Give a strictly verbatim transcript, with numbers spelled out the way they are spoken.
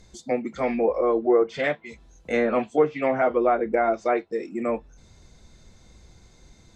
is going to become a, a world champion. And unfortunately, you don't have a lot of guys like that, you know.